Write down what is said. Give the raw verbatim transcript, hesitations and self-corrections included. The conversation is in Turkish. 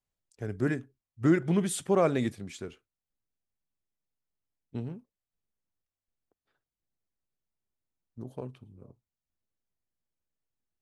Yani böyle böyle bunu bir spor haline getirmişler. Hı hı. Yok artık ya.